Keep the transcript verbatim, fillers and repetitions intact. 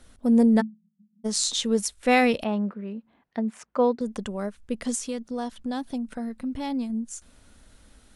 When the nun heard this, she was very angry, and scolded the dwarf because he had left nothing for her companions.